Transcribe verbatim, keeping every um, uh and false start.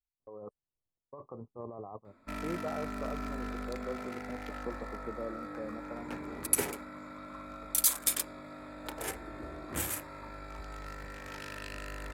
بفكر ان شاء الله العبها. ايه بقى يا اسطى اجمل الذكريات برضه اللي كانت في طفولتك وكده، اللي انت مثلا